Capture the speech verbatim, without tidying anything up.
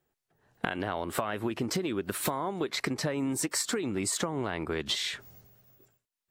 And now on five we continue with The Farm, which contains extremely strong language.